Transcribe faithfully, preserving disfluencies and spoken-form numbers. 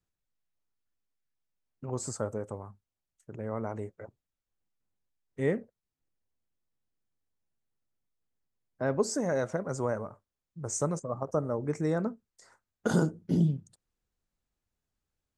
بص صيدلية طبعا، اللي يعلى عليه فاهم. ايه. آه، بص هي فاهم اذواق بقى. بس انا صراحة لو جيت لي انا